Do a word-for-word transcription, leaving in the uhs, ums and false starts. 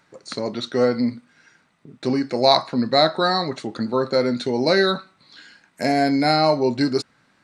So I'll just go ahead and delete the lock from the background, which will convert that into a layer. And now we'll do this.